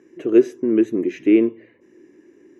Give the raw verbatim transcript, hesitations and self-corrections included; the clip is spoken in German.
Touristen müssen gestehen,